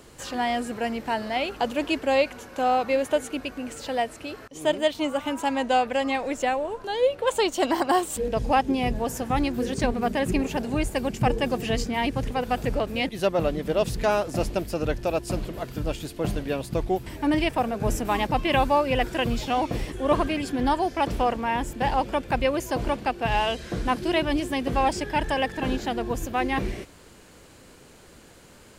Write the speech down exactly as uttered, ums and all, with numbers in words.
strzelania z broni palnej, a drugi projekt to Białostocki Piknik Strzelecki. Serdecznie zachęcamy do brania udziału, no i głosujcie na nas. Dokładnie głosowanie w budżecie obywatelskim rusza dwudziestego czwartego września i potrwa dwa tygodnie. Izabela Niewierowska, zastępca dyrektora Centrum Aktywności Społecznej w Białymstoku. Mamy dwie formy głosowania, papierową i elektroniczną. Uruchomiliśmy nową platformę z b o kropka białystok kropka p l, na której będzie znajdowała się karta elektroniczna do głosowania.